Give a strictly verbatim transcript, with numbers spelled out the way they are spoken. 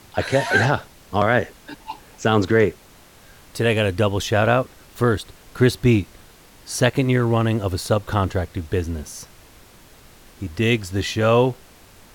I can't. Yeah. All right. Sounds great. Today I got a double shout out. First, Chris Beat, second year running of a subcontracting business. He digs the show.